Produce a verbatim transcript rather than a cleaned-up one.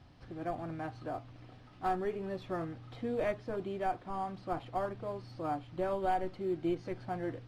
because I don't want to mess it up. I'm reading this from two X O D dot com slash articles slash Dell Latitude D six hundred